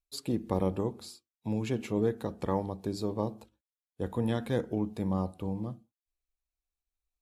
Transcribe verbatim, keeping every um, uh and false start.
Pavlovský paradox může člověka traumatizovat jako nějaké ultimátum,